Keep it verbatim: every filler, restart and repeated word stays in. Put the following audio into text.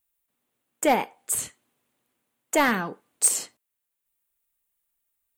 debt, doubt.